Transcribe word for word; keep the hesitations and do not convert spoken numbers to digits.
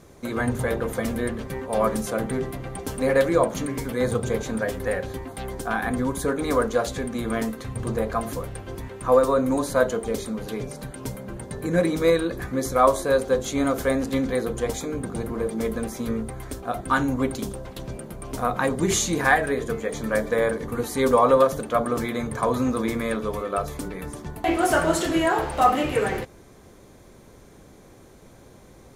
the event felt offended or insulted, they had every opportunity to raise objection right there, uh, and we would certainly have adjusted the event to their comfort. However, no such objection was raised. In her email, Miz Rao says that she and her friends didn't raise objection because it would have made them seem uh, unwitty. Uh, I wish she had raised objection right there. It would have saved all of us the trouble of reading thousands of emails over the last few days. It was supposed to be a public event.